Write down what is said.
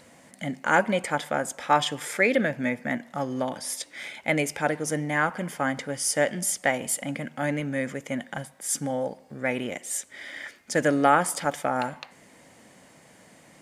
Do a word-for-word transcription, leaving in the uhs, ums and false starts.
and Agni Tattva's partial freedom of movement are lost, and these particles are now confined to a certain space and can only move within a small radius. So the last tattva